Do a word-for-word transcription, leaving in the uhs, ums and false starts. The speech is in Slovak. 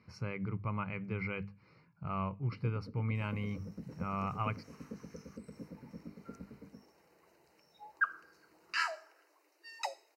se grupa má ef dé žet, uh, už teda spomínaný uh, Alex.